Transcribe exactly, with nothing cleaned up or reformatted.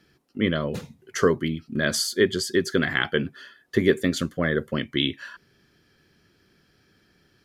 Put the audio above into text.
you know, tropey-ness. It just, it's going to happen to get things from point A to point B.